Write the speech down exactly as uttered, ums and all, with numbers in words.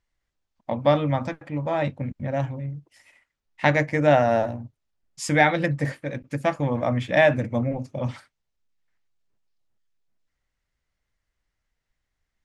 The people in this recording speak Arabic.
عقبال ما تاكله بقى يكون يا لهوي حاجة كده. بس بيعمل لي انتخ- انتفاخ وببقى مش قادر بموت خلاص.